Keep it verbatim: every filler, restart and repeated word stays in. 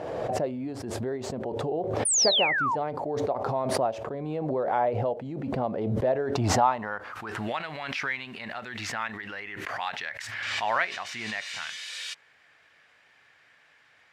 That's how you use this very simple tool. Check out design course dot com slash premium, where I help you become a better designer with one-on-one training and other design-related projects. All right, I'll see you next time.